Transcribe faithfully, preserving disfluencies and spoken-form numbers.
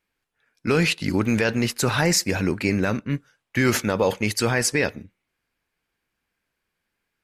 Leuchtdioden werden nicht so heiß wie Halogenlampen, dürfen aber auch nicht so heiß werden.